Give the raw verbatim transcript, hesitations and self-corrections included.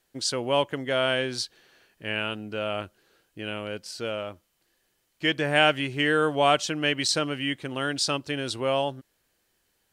So welcome, guys. And, uh, you know, it's uh, good to have you here watching. Maybe some of you can learn something as well.